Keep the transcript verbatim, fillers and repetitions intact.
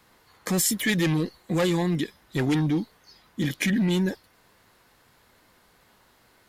Constitué des monts Wayang et Windu, il culmine